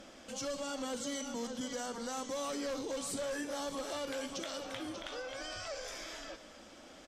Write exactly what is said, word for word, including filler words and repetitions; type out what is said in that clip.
جمعم از این بود دیدم لبای حسینم حرکت